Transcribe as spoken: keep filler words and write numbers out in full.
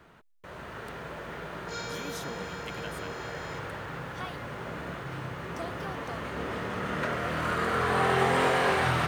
所を言ってください。はい、東京都。